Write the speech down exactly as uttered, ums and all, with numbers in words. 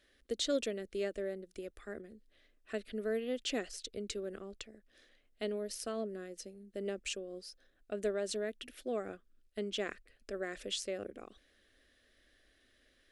The children at the other end of the apartment had converted a chest into an altar, and were solemnizing the nuptials of the resurrected Flora and Jack, the raffish sailor doll.